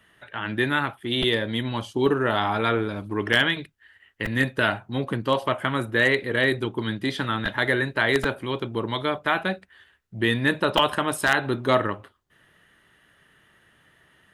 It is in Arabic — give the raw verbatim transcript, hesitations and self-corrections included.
عندنا في ميم مشهور على البروجرامينج ان انت ممكن توفر خمس دقايق قرايه دوكيومنتيشن عن الحاجه اللي انت عايزها في لغه البرمجه بتاعتك، بان انت تقعد خمس ساعات بتجرب.